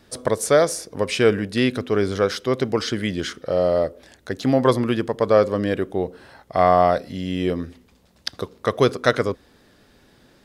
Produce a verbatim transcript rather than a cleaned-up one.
Процесс вообще людей, которые изъезжают, что ты больше видишь, каким образом люди попадают в Америку и как, какой, как это